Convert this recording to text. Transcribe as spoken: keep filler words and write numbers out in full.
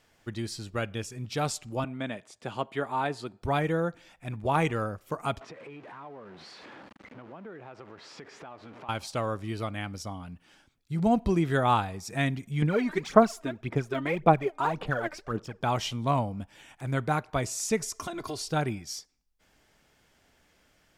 Reduces redness in just one minute to help your eyes look brighter and wider for up to eight hours. No wonder it has over six thousand five-star reviews on Amazon. You won't believe your eyes, and you know you can trust them because they're made by the eye care experts at Bausch and Lomb, and they're backed by six clinical studies.